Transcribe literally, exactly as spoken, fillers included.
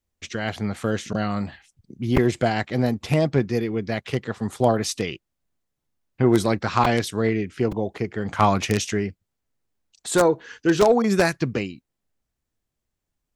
draft in the first round years back. And then Tampa did it with that kicker from Florida State, who was like the highest rated field goal kicker in college history. So there's always that debate.